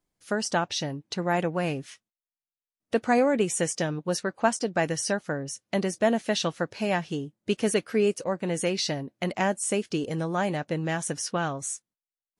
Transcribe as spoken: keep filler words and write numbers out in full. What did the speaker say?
First option, to ride a wave. The priority system was requested by the surfers and is beneficial for Pe'ahi because it creates organization and adds safety in the lineup in massive swells.